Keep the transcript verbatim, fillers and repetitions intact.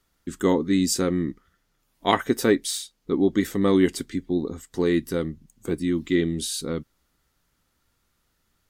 You've got these um, archetypes that will be familiar to people that have played um, video games. Uh,